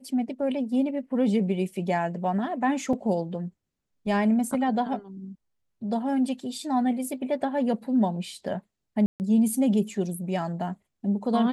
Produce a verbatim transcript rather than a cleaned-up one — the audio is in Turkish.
geçmedi. Böyle yeni bir proje briefi geldi bana. Ben şok oldum. Yani mesela daha Anladım. daha önceki işin analizi bile daha yapılmamıştı. Hani yenisine geçiyoruz bir yandan. Yani bu kadar